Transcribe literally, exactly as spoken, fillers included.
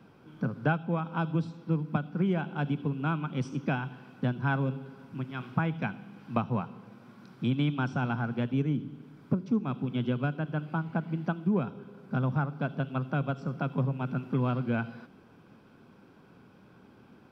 Terdakwa Agus Nurpatria Adipurnama S I K dan Harun menyampaikan bahwa ini masalah harga diri. Percuma punya jabatan dan pangkat bintang dua kalau harkat dan martabat serta kehormatan keluarga